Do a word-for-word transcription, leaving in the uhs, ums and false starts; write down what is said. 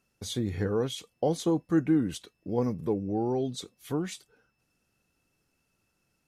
Jesse Harris also produced one of the world's first